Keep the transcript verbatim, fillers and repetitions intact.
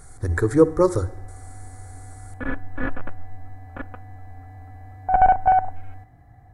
Think of your brother.